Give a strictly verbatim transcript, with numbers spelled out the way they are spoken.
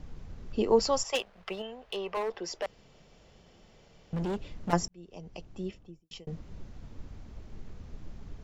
He also said being able to spend family must be an active decision.